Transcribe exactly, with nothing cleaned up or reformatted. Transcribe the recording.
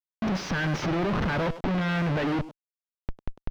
سنسیرو رو خراب کنن و